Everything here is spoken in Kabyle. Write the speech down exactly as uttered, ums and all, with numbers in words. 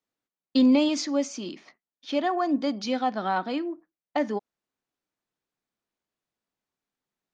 Inna-yas wasif: kra wanda ǧǧiɣ adɣaɣ-iw ad uɣaleɣ.